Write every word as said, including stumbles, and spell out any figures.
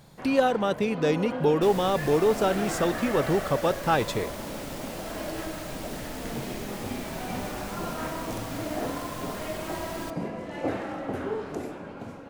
ટીઆરમાંથી દૈનિક બોડોમાં બોડોસાની સૌથી વધુ ખપત થાય છે.